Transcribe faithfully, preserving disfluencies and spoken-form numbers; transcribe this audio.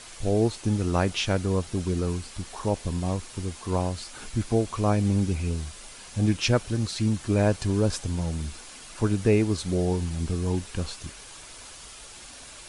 paused in the light shadow of the willows to crop a mouthful of grass before climbing the hill, and the chaplain seemed glad to rest a moment, for the day was warm and the road dusty.